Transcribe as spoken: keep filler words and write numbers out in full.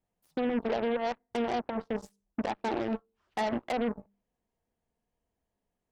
students everywhere, and the Air Force is definitely, um, every